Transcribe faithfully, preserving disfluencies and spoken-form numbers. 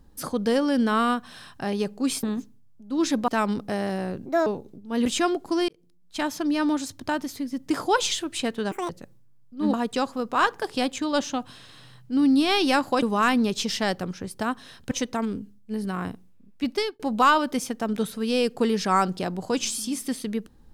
сходили на е, якусь mm. дуже там е, до малю. Причому, коли часом я можу спитати своїх дітей, ти хочеш взагалі туди ходити? Ну, в багатьох випадках я чула, що ну ні, я хочу вання чи ще там щось, та? Хочу там, не знаю, піти побавитися там до своєї коліжанки, або хочу сісти собі